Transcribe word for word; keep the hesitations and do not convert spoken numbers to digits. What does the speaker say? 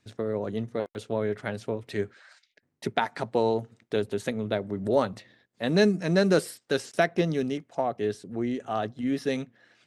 or inverse Fourier transform to to back couple the, the signal that we want. And then and then the, the second unique part is we are using